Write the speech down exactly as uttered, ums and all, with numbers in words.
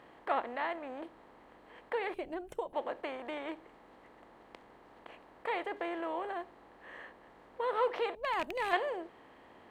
ก่อนหน้านี้ก็ยังเห็นน้ำท่วมปกติดีใครจะไปรู้ล่ะว่าเขาคิดแบบนั้น